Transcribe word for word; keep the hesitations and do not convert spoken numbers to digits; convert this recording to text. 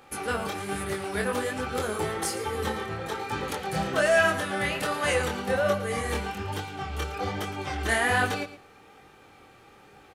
Where the wind blowing to? Well, there ain't no way of knowing. Now